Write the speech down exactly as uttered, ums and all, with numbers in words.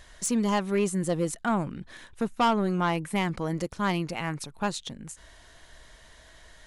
seemed to have reasons of his own for following my example and declining to answer questions.